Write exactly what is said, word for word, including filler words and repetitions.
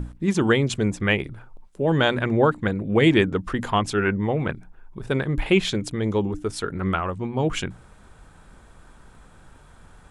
These arrangements made, foremen and workmen waited the preconcerted moment, with an impatience mingled with a certain amount of emotion.